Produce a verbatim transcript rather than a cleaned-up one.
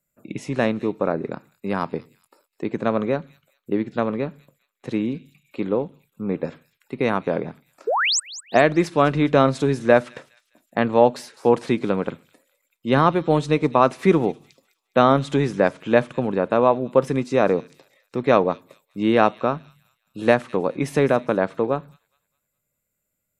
इसी लाइन के ऊपर आ जाएगा यहाँ पे। तो ये कितना बन गया, ये भी कितना बन गया, थ्री किलोमीटर। ठीक है, यहाँ पे आ गया। At this point he turns to his left and walks for three kilometre. यहाँ पे पहुंचने के बाद फिर वो turns to his left, left को मुड़ जाता है। अब आप ऊपर से नीचे आ रहे हो तो क्या होगा, ये आपका लेफ्ट होगा, इस साइड आपका लेफ्ट होगा,